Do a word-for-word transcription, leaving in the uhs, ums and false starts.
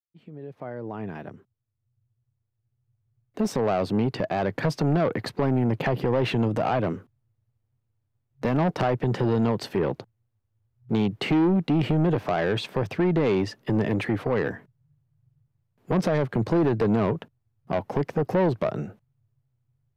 Dehumidifier line item. This allows me to add a custom note explaining the calculation of the item. Then I'll type into the notes field. Need two dehumidifiers for three days in the entry foyer. Once I have completed the note, I'll click the Close button.